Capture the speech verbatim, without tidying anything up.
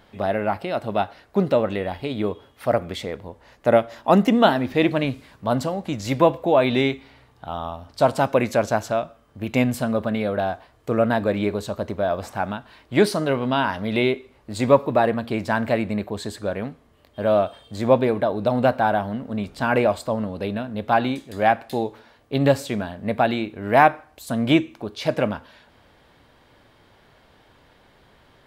भएर राखे अथवा कुन तवरले राखे यो फरक विषय भयो। तर अन्तिममा हामी फेरि पनि भन्छौँ कि जिबबको अहिले चर्चा परिचर्चा छ, ब्रिटेनसँग पनि एउटा तुलना गरिएको छ कतिपय अवस्थामा। यो सन्दर्भमा हामीले जिबबको बारेमा केही जानकारी दिने कोसिस गर्यौं र जिबब एउटा उदाउँदा तारा हुन्, उनी चाँडै अस्ताउनु हुँदैन। नेपाली र्यापको इन्डस्ट्रीमा, नेपाली र्याप संगीतको क्षेत्रमा